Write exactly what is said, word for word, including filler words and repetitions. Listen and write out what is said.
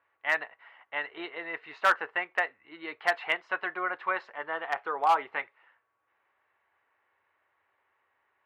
And and and if you start to think that, you catch hints that they're doing a twist, and then after a while you think,